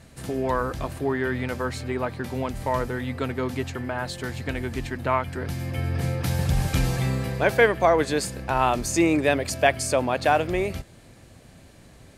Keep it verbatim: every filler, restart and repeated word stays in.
for a four-year university, like you're going farther, you're going to go get your master's, you're going to go get your doctorate. My favorite part was just um, seeing them expect so much out of me.